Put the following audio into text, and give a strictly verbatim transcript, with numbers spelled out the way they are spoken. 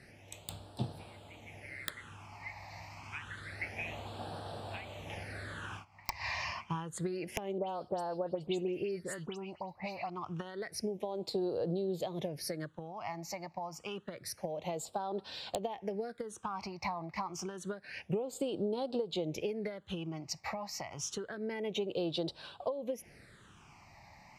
As we find out uh, whether Julie is uh, doing okay or not there, let's move on to news out of Singapore. And Singapore's Apex Court has found that the Workers' Party town councillors were grossly negligent in their payment process to a managing agent over